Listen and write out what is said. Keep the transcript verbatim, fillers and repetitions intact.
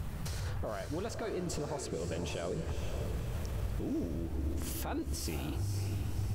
Alright, well let's go into the hospital then, shall we? Ooh, fancy.